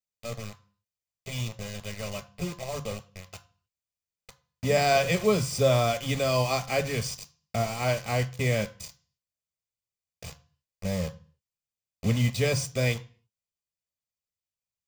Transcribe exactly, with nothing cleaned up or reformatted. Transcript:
other teams, and they go like, who are those guys? Yeah, it was, uh, you know, I, I just, uh, I, I can't, man, when you just think,